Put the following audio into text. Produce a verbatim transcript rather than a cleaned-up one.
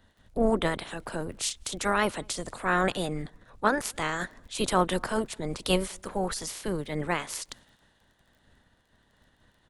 ordered her coach to drive her to the Crown Inn. Once there, she told her coachman to give the horses food and rest.